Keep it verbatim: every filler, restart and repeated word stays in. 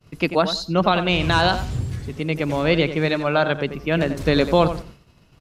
Es que Quash no farmee nada. Se tiene que mover y aquí veremos la repetición, el teleport